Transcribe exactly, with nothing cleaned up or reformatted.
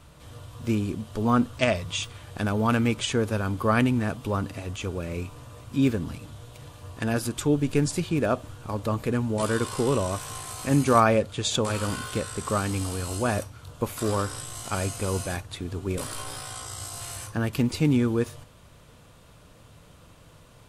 the blunt edge, and I want to make sure that I'm grinding that blunt edge away evenly. And as the tool begins to heat up, I'll dunk it in water to cool it off and dry it just so I don't get the grinding wheel wet before I go back to the wheel. And I continue with